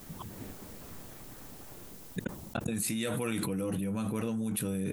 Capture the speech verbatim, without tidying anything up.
Sencilla por el color. Yo me acuerdo mucho de,